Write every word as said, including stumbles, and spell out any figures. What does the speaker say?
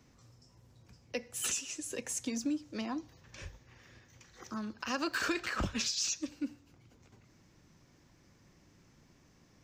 Excuse, excuse me, ma'am? Um, I have a quick question.